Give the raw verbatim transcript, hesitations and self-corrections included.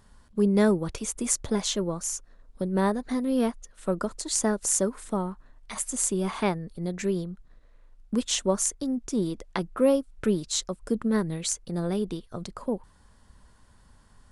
We know what his displeasure was when Madame Henriette forgot herself so far as to see a hen in a dream, which was indeed a grave breach of good manners in a lady of the court.